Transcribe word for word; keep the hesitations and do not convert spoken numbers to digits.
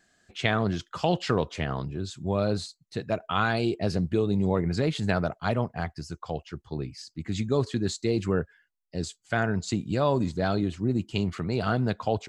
challenges, cultural challenges, was to, that I, as I'm building new organizations now, that I don't act as the culture police, because you go through this stage where, as founder and C E O, these values really came from me. I'm the culture